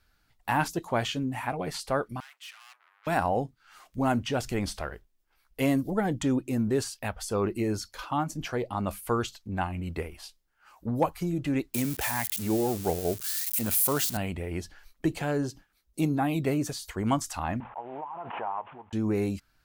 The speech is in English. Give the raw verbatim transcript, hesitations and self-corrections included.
Ask the question, how do I start my job well when I'm just getting started? And what we're going to do in this episode is concentrate on the first ninety days. What can you do to impact your role in the first ninety days? Because in ninety days, that's three months' time, a lot of jobs will do a